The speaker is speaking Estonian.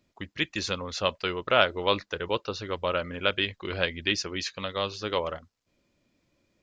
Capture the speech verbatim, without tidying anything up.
Kuid briti sõnul saab ta juba praegu Valtteri Bottasega paremini läbi kui ühegi teise võistkonnakaaslasega varem.